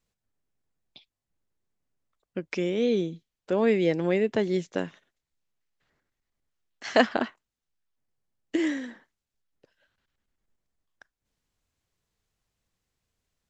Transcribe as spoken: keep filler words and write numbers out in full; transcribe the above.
Ok, todo muy bien, muy detallista.